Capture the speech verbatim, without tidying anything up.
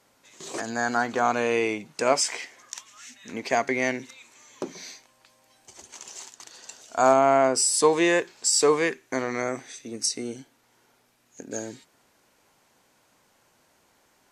And then I got a Dusk, new cap again. Uh, Soviet, Soviet, I don't know if you can see it there.